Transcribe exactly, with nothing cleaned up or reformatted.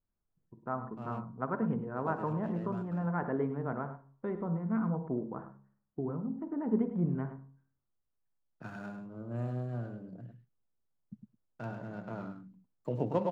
ถูกต้องถูกต้องเราก็จะเห็นอยู่แล้วว่าตรงเนี้ยมีต้นนี้นะเราก็อาจจะเล็งไว้ก่อนว่าเอ้ยต้นเนี้ยน่าเอามาปลูกว่ะปลูกแล้วมันก็น่าจะได้กินนะอ่าอ่าอ่าอ่าของผมก็